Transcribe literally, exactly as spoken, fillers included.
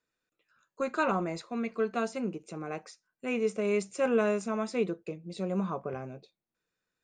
Kui kalamees hommikul taas õngitsema läks, leidis ta eest sellesama sõiduki, mis oli maha põlenud.